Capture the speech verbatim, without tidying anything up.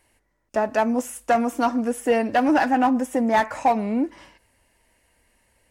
Da, da muss, da muss noch ein bisschen, da muss einfach noch ein bisschen mehr kommen.